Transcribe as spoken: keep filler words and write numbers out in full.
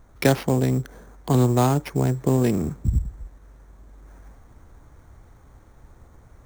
scaffolding on a large white building.